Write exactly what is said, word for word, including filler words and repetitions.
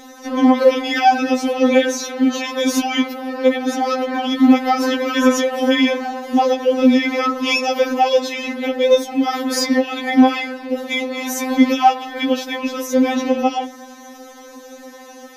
Nomeado solo verso, Gil dezoito, realizado por uma casa de beleza envolvia, fala toda negra, e na verdade, apenas um marco simbólico e mãe, porque esse cuidado que nós temos da semente global.